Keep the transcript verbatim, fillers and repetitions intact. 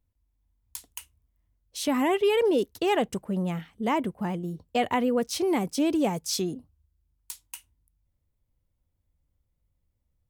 Shahararriyar mai ƙera tukunya Ladi Kwali 'yar arewacin Najeriya ce.